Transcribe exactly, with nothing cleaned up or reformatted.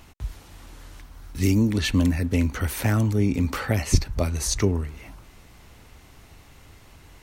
The Englishman had been profoundly impressed by the story.